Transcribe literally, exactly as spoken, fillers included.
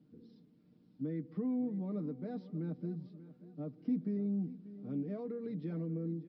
may prove one of the best methods of keeping an elderly gentleman